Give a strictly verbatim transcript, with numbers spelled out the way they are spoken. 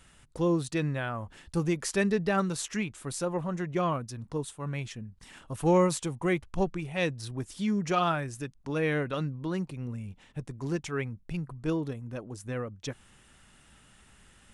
Closed in now, till they extended down the street for several hundred yards in close formation, a forest of great pulpy heads with huge eyes that glared unblinkingly at the glittering pink building that was their objective.